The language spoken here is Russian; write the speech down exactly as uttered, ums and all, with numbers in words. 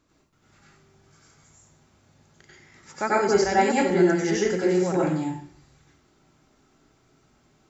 Какой стране принадлежит Калифорния?